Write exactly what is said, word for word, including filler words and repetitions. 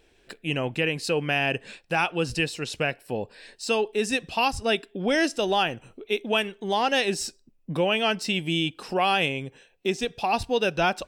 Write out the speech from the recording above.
you know, getting so mad. That was disrespectful. So is it possible, like, where's the line? It, when Lana is going on T V crying, is it possible that that's